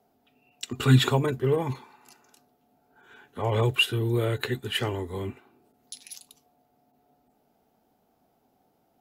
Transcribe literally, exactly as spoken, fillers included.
please comment below. It all helps to uh, keep the channel going.